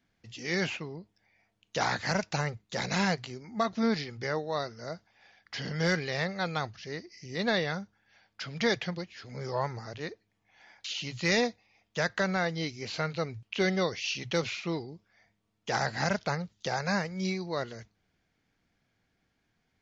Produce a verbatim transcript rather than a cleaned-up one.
예수 자가르탄 자나기 막부린 배워라 주멸랭 안남프리 이나야 중재 템포 중요한 말이 시대 약간아니 기산점 전혀 시덥수 자가르탄 자나니와라